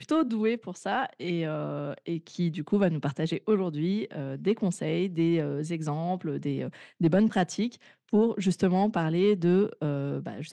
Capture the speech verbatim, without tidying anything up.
plutôt doué pour ça et heu et qui du coup va nous partager aujourd'hui, heu, des conseils, des, heu, exemples, des, heu, des bonnes pratiques pour justement parler de, heu, bah,